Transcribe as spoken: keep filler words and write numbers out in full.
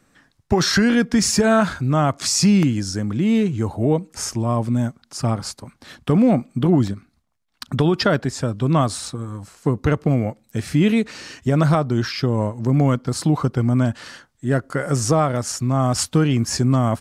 поширитися на всій землі його славне царство. Тому, друзі, долучайтеся до нас в прямому ефірі. Я нагадую, що ви можете слухати мене як зараз на сторінці на